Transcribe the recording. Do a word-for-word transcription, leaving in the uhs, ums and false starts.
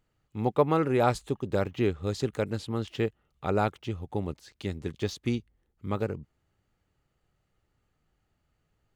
مُکمل ریاستُک درجہٕ حٲصِل کرنس منٛز چھےٚ علاقٕچہِ حکوٗمژ کینٛہہ دلچسپی، مگر